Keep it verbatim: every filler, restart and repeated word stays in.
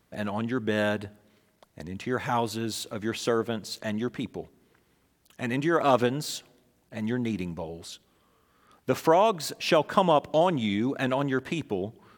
and on your bed, and into your houses of your servants and your people, and into your ovens and your kneading bowls. The frogs shall come up on you and on your people,